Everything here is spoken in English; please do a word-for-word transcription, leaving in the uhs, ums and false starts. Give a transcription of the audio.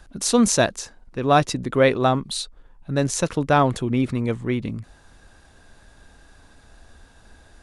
At sunset, they lighted the great lamps and then settled down to an evening of reading.